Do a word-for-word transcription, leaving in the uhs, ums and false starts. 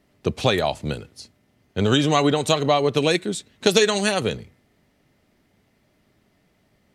the playoff minutes. And the reason why we don't talk about it with the Lakers, because they don't have any.